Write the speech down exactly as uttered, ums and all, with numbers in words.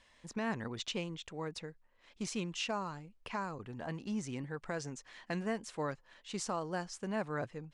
His manner was changed towards her. He seemed shy, cowed, and uneasy in her presence, and thenceforth she saw less than ever of him,